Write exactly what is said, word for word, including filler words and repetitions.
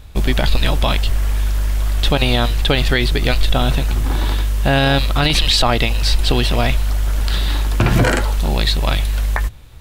we'll be back on the old bike. twenty, um, twenty-three is a bit young to die, I think. Um, I need some sidings. It's always the way. Always the way.